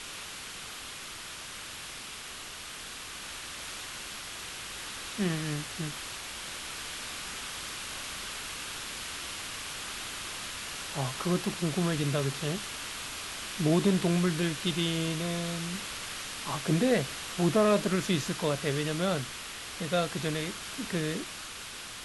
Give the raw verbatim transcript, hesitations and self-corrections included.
음, 음, 음. 아, 그것도 궁금해진다, 그치? 모든 동물들끼리는, 아, 근데 못 알아들을 수 있을 것 같아. 왜냐면 내가 그 전에 그